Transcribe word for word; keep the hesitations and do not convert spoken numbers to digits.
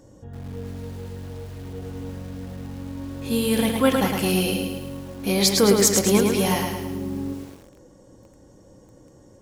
Y recuerda que es tu experiencia